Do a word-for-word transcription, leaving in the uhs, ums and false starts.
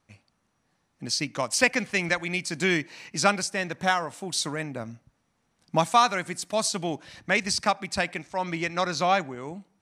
and to seek God. Second thing that we need to do is understand the power of full surrender. My Father, if it's possible, may this cup be taken from me, yet not as I will,